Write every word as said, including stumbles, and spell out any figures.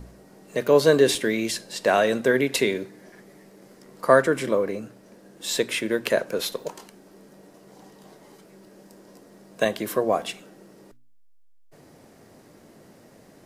Nichols Industries Stallion thirty-two, cartridge loading, six shooter cat pistol. Thank you for watching.